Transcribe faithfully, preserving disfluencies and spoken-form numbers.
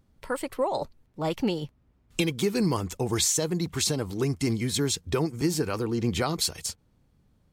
Perfect role, like me. In a given month, over seventy percent of LinkedIn users don't visit other leading job sites.